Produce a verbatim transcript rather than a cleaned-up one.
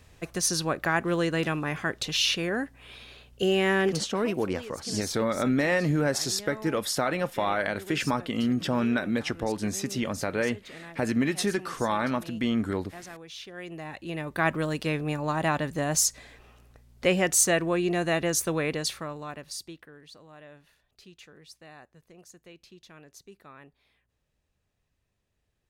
like this is what God really laid on my heart to share. And storyboard here for us. Yeah, so a man who has suspected of starting a fire at a fish market in Incheon metropolitan city on Saturday has admitted to the crime after being grilled. As I was sharing that, you know, God really gave me a lot out of this. They had said, well, you know, that is the way it is for a lot of speakers, a lot of teachers, that the things that they teach on and speak on